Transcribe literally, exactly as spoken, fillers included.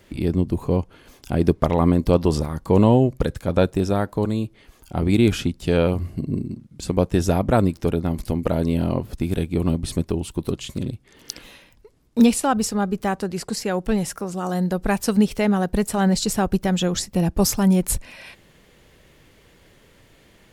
jednoducho aj do parlamentu a do zákonov, predkladať tie zákony a vyriešiť soba tie zábrany, ktoré nám v tom bránia v tých regiónoch, aby sme to uskutočnili. Nechcela by som, aby táto diskusia úplne sklzla len do pracovných tém, ale predsa len ešte sa opýtam, že už si teda poslanec.